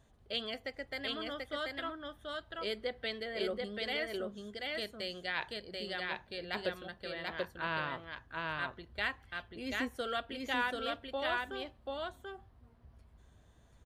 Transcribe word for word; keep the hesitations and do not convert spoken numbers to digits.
En este que tenemos, en este nosotros, que tenemos nosotros, es depende de, es los, depende ingresos de los ingresos que tenga, que digamos que las personas que vayan a, a, a aplicar, aplicar. Y si solo aplica, si solo a, mi aplica a mi esposo,